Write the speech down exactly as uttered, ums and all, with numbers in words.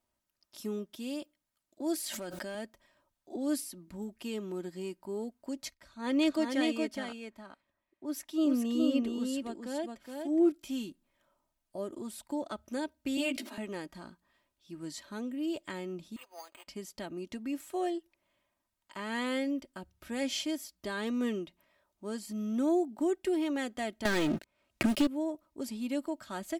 क्योंकि उस वक़्त उस भूखे मुर्गे को कुछ खाने को खाने चाहिए, को चाहिए था, था। उसकी, उसकी नीड उस वक़्त फूड थी और उसको अपना पेट भरना था. He was hungry and he wanted his tummy to be full. And a precious diamond was no good to him at that time. क्योंकि वो उस हीरे को खा सकता